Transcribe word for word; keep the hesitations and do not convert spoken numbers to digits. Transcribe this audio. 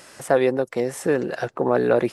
sabiendo que es el, como el original.